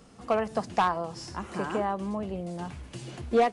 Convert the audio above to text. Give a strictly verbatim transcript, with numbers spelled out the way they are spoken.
colores tostados, ajá, que queda muy lindo. Y acá